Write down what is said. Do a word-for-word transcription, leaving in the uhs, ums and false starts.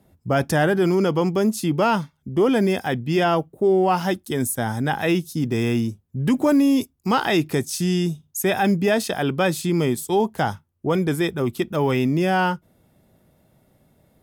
ba tare da nuna bambanci ba, dole ne a biya kowa haƙƙinsa na aiki da ya yi. Duk wani ma'aikaci sai an biya shi albashi mai tsoka wanda zai ɗauki ɗawainiya